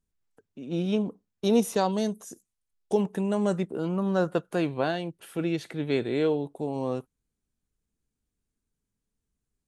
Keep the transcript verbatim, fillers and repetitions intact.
e inicialmente como que não me, não me adaptei bem, preferia escrever eu com a